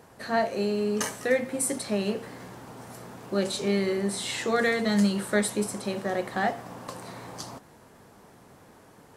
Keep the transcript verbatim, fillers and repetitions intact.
Cut a third piece of tape, which is shorter than the first piece of tape that I cut.